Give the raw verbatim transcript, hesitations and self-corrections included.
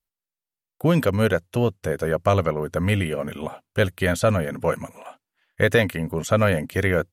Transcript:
Kuinka myydä tuotteita ja palveluita miljoonilla pelkkien sanojen voimalla, etenkin kun sanojen kirjoittajat